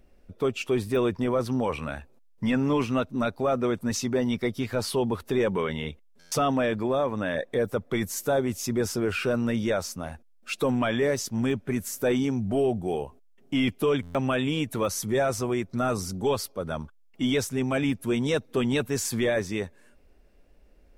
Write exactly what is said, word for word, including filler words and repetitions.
то, что сделать невозможно. Не нужно накладывать на себя никаких особых требований. Самое главное – это представить себе совершенно ясно, что, молясь, мы предстоим Богу, и только молитва связывает нас с Господом. И если молитвы нет, то нет и связи.